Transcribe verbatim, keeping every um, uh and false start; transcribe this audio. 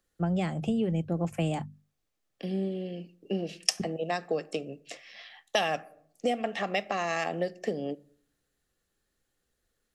บางอย่างที่อยู่ในตัวกาแฟอ่ะอืมอืมอันนี้น่ากลัวจริงแต่เนี่ยมันทำให้ปานึกถึง